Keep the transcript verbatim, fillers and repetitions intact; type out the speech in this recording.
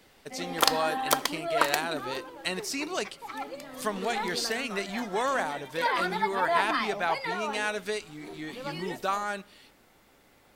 It's in your blood and you can't get out of it. And it seemed like, from what you're saying, that you were out of it and you were happy about being out of it. You you, you moved on.